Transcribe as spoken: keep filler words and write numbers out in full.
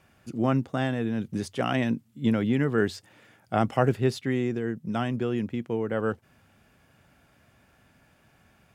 One planet in this giant, you know, universe, um, part of history. There are nine billion people or whatever.